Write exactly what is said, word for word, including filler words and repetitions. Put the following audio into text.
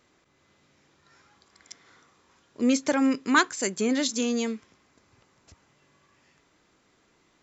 у мистера макса день рождения